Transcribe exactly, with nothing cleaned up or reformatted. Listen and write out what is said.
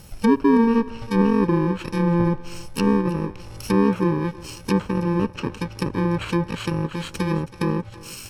Usually, inside electric is the only synthesizers to work with.